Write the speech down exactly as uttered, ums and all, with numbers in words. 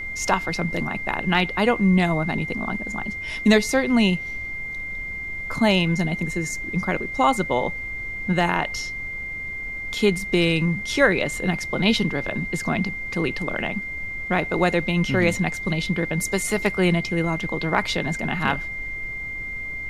stuff or something like that. And I, I don't know of anything along those lines. I mean, there's certainly claims, and I think this is incredibly plausible, that kids being curious and explanation-driven is going to, to lead to learning, right? But whether being curious mm-hmm. and explanation-driven specifically in a teleological direction is going to have